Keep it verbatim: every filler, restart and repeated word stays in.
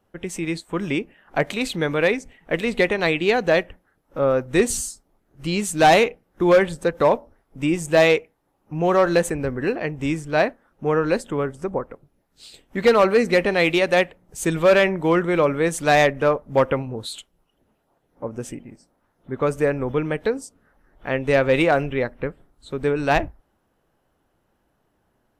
series fully, at least memorize, at least get an idea that uh, this these lie towards the top, these lie more or less in the middle, and these lie more or less towards the bottom. You can always get an idea that silver and gold will always lie at the bottom most of the series, because they are noble metals and they are very unreactive, so they will lie